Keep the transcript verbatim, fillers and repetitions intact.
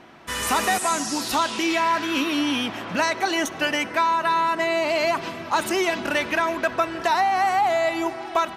साडे वांगू साडियां नी black listed कारां ने, असी अंडरग्राउंड बंदे उपर